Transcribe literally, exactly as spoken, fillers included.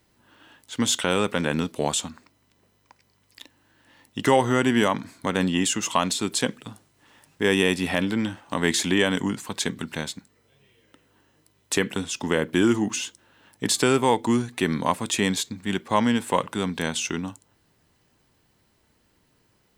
som er skrevet af blandt andet Brorson. I går hørte vi om, hvordan Jesus rensede templet ved at jage de handlende og vekselerende ud fra tempelpladsen. Templet skulle være et bedehus, et sted, hvor Gud gennem offertjenesten ville påminde folket om deres synder.